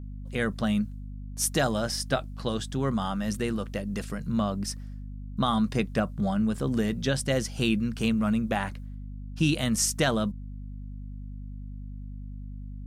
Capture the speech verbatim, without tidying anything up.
airplane. Stella stuck close to her mom as they looked at different mugs. Mom picked up one with a lid just as Hayden came running back. He and Stella